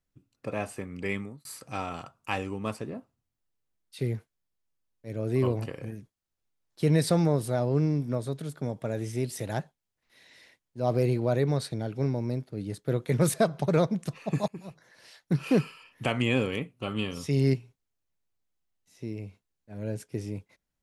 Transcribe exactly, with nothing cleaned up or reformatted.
¿Trascendemos a algo más allá? Sí, pero Ok. digo, eh, ¿quiénes somos aún nosotros como para decir será? Lo averiguaremos en algún momento y espero que no sea pronto. Da miedo, ¿eh? Da miedo. Sí, sí, la verdad es que sí.